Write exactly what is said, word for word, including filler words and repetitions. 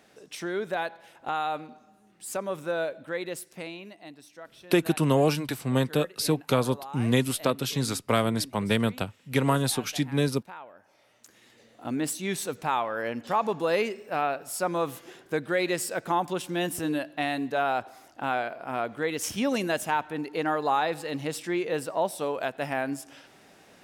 Тъй като наложените в момента се оказват недостатъчни за справяне с пандемията. Германия съобщи днес за a misuse of power, and probably uh, some of the greatest accomplishments and and uh, uh, uh, greatest healing that's happened in our lives and history is also at the hands